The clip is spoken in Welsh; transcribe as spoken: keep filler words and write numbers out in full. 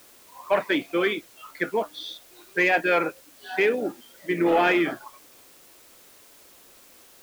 Porthaethwy, Kibbutz, Rhaeadr Lliw, Finwaidd.